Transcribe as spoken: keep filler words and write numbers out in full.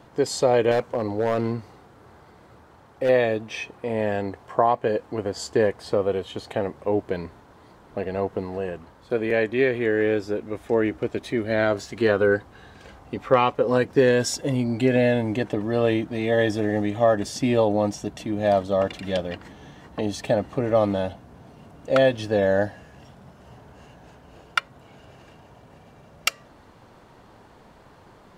this side up on one edge and prop it with a stick so that it's just kind of open, like an open lid. So the idea here is that before you put the two halves together, you prop it like this, and you can get in and get the really the areas that are going to be hard to seal once the two halves are together. And you just kind of put it on the edge there.